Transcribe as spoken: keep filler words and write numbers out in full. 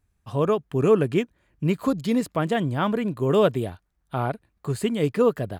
ᱦᱚᱨᱚᱜ ᱯᱩᱨᱟᱹᱣ ᱞᱟᱹᱜᱤᱫ ᱱᱤᱠᱷᱩᱛ ᱡᱤᱱᱤᱥ ᱯᱟᱸᱡᱟ ᱧᱟᱢ ᱨᱮᱧ ᱜᱚᱲᱚ ᱟᱫᱮᱭᱟ ᱟᱨ ᱠᱩᱥᱤᱧ ᱟᱹᱭᱠᱟᱹᱣ ᱟᱠᱟᱫᱟ ᱾